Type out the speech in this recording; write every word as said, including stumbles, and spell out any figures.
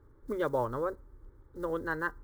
มึงอย่าบอกนะว่าโน้ตนั้นนะ